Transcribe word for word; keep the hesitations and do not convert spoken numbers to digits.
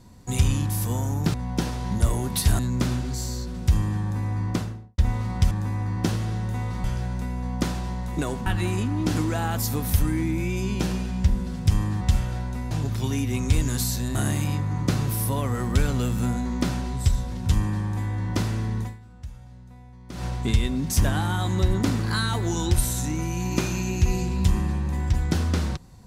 Needful, no tons, nobody rides for free, pleading innocent for irrelevance. In time I will see